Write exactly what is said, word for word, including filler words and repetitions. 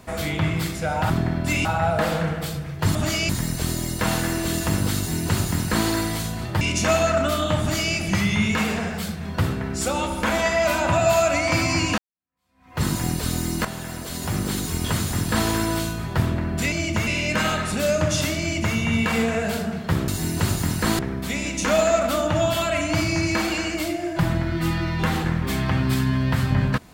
Di giorno vivi, soffri e lavori, di, di notte uccidi, di giorno muori.